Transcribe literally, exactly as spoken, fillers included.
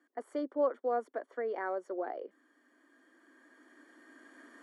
A seaport was but three hours away.